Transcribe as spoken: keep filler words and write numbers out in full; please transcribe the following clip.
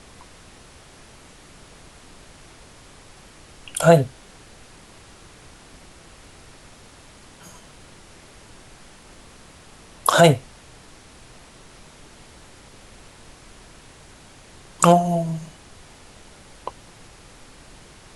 はい。はい。ああ。